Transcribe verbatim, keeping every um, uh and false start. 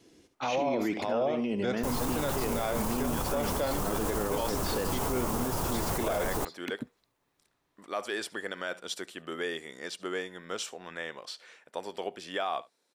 She, recalling in immensity internationalen Filmfeststand belangrijk natuurlijk. Laten we eerst beginnen met een stukje beweging. Is beweging een must voor ondernemers? Het antwoord erop is ja.